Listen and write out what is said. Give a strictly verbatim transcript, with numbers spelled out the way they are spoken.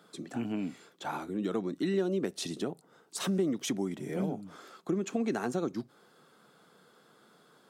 음흠. 자, 그럼 여러분 일 년이 며칠이죠? 삼백육십오 일이에요. 음. 그러면 총기 난사가 육